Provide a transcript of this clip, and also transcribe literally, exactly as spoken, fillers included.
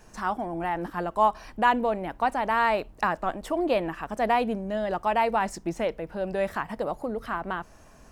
เช้าของโรงแรมนะคะแล้วก็ด้านบนเนี่ยก็จะได้อ่าตอนช่วงเย็นนะคะก็จะได้ดินเนอร์แล้วก็ได้ไวน์สุดพิเศษไปเพิ่มด้วยค่ะถ้าเกิดว่าคุณลูกค้ามา